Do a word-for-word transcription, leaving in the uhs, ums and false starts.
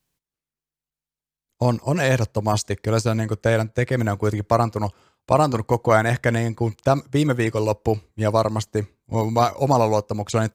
On, on ehdottomasti. Kyllä se on niin kuin teidän tekeminen on kuitenkin parantunut, parantunut koko ajan. Ehkä niin kuin tämän viime viikonloppu ja varmasti omalla luottamuksella niin